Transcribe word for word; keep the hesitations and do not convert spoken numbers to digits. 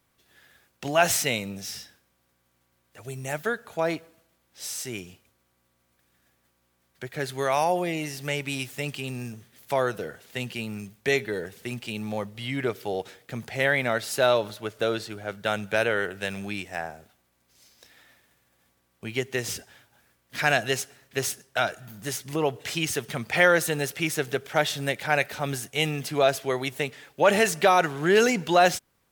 Blessings that we never quite see because we're always maybe thinking farther, thinking bigger, thinking more beautiful, comparing ourselves with those who have done better than we have. We get this kind of this this uh, this little piece of comparison, this piece of depression that kind of comes into us where we think, what has God really blessed